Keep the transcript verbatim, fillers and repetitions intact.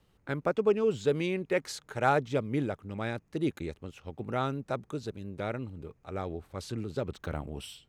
اَمہِ پتہٕ بنٛیوٚو زٔمیٖن ٹیکس خراج یا مِل اکھ نمایاں طریقہٕ یَتھ منٛز حکمران طبقہٕ زٔمیٖن دارن ہٕنٛدِ علاوٕ فصل ضبط کران اوس۔